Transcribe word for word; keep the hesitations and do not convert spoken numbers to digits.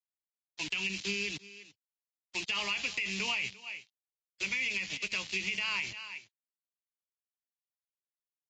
ผมจะเอาเงินคืนผมจะเอาร้อยเปอร์เซ็นต์ด้วยแล้วไม่ว่ายังไงผมก็จะเอาคืนให้ได้